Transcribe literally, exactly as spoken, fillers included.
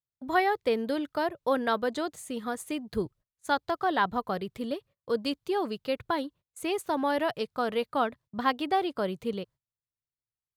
ଉଭୟ ତେନ୍ଦୁଲ୍‌କର୍ ଓ ନବଜୋତ୍ ସିଂହ ସିଦ୍ଧୁ ଶତକ ଲାଭ କରିଥିଲେ ଓ ଦ୍ୱିତୀୟ ୱିକେଟ୍ ପାଇଁ ସେ ସମୟର ଏକ ରେକର୍ଡ଼ ଭାଗିଦାରୀ କରିଥିଲେ ।